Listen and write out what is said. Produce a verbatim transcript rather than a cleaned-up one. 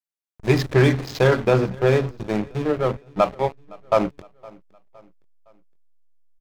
This creek served as a trade to the interior of Lapo Lapanto.